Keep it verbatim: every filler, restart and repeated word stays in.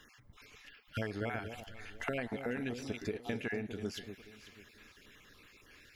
I laughed, trying earnestly to enter into this